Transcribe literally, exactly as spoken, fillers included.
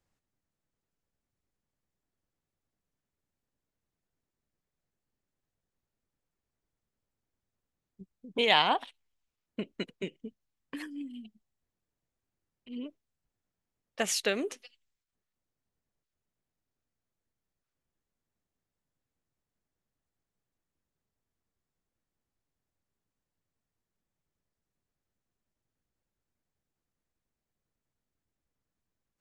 Ja. Das stimmt.